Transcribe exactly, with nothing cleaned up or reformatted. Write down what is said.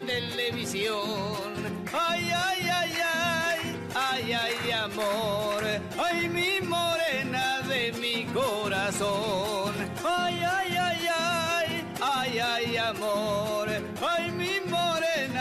televisión. Ay, ay, ay, ay, ay, ay, amor, ay, mi morena de mi corazón. Ay, ay, ay, ay, ay, ay, amor, ay, mi morena.